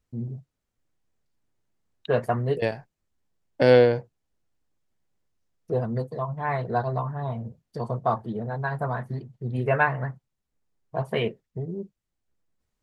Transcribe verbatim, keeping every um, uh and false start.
อืมเกิดสำนึกเนี่ยเออเกิดสำนึกร้องไห้แล้วก็ร้องไห้เจอคนเป่าปีแล้วก็นั่งสมาธิอยู่ดีก็นั่งนะแล้วเสร็จ